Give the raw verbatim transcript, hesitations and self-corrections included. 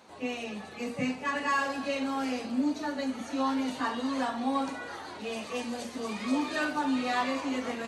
Que, que esté cargado y lleno de muchas bendiciones, salud, amor eh, en nuestros núcleos familiares y desde luego